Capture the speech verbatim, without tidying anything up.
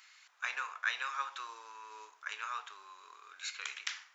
I know I know how to I know how to describe already.